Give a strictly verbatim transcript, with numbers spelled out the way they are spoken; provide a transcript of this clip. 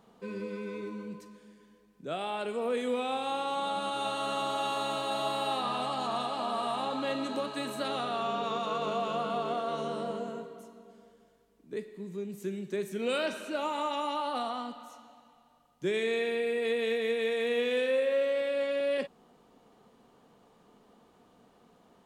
Dar voi oameni botezați, de cuvânt sunteți lăsați de